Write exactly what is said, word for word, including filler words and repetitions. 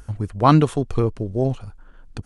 with wonderful purple water. The